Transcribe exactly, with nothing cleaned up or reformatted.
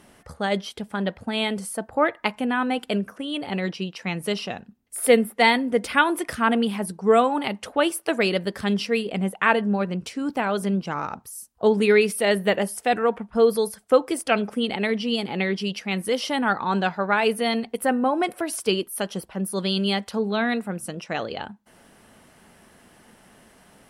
pledged to fund a plan to support economic and clean energy transition. Since then, the town's economy has grown at twice the rate of the country and has added more than two thousand jobs. O'Leary says that as federal proposals focused on clean energy and energy transition are on the horizon, it's a moment for states such as Pennsylvania to learn from Centralia.